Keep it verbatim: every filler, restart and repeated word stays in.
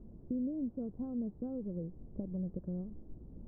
"You mean she'll tell Miss Rosalie," said one of the girls.